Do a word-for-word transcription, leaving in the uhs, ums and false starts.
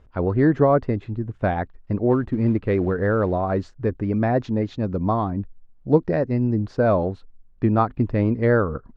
I will here draw attention to the fact, in order to indicate where error lies, that the imagination of the mind, looked at in themselves, do not contain error.